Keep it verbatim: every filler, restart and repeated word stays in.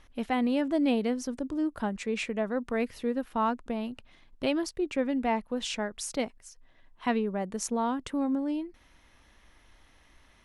If any of the natives of the Blue Country should ever break through the fog bank, they must be driven back with sharp sticks. Have you read this law, Tourmaline?"